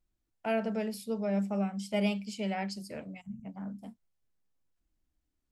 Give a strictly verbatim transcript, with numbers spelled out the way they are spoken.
Arada böyle sulu boya falan işte renkli şeyler çiziyorum yani genelde.